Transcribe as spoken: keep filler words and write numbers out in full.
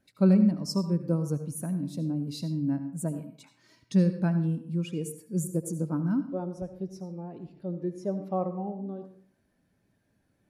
kolejne osoby do zapisania się na jesienne zajęcia. Czy Pani już jest zdecydowana? Byłam zachwycona ich kondycją, formą. No